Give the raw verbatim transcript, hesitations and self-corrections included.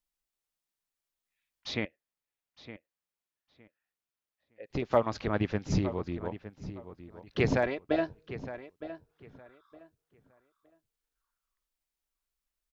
Sì, sì, sì. E ti fa uno schema difensivo tipo. Che sarebbe? Che sarebbe? Che sarebbe? Che sarebbe?